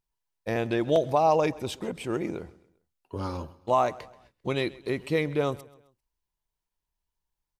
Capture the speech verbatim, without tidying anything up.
And it won't violate the scripture either. Wow. Like when it, it came down